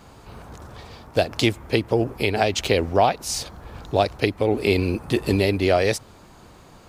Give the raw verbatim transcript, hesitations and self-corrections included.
that give people in aged care rights like people in, in N D I S.